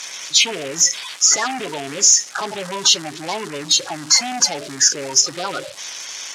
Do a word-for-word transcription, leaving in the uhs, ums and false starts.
Cheers, sound awareness, comprehension of language and turn-taking skills develop.